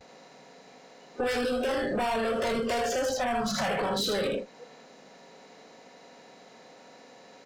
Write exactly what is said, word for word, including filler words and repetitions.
Wellington va al Hotel Texas para buscar consuelo.